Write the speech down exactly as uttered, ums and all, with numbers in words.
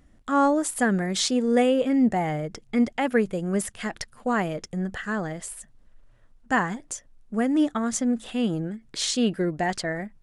All summer she lay in bed, and everything was kept quiet in the palace. But when the autumn came, she grew better.